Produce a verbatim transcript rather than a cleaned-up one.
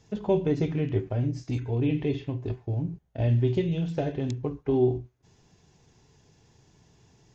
Oscilloscope basically defines the orientation of the phone, and we can use that input to